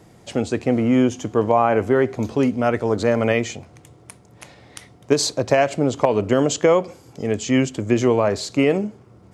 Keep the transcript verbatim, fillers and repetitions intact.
That can be used to provide a very complete medical examination. This attachment is called a dermoscope, and it's used to visualize skin.